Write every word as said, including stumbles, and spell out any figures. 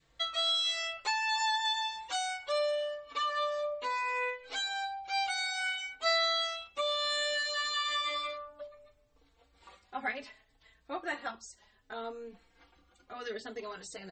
All right, hope that helps. Um, oh, there was something I wanted to say